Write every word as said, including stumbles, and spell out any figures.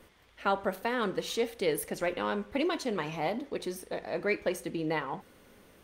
how profound the shift is, because right now I'm pretty much in my head, which is a great place to be now.